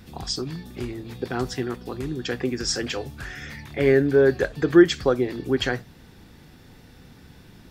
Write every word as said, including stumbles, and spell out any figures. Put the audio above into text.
awesome, and the bounce handler plugin, which I think is essential, and the the bridge plugin, which I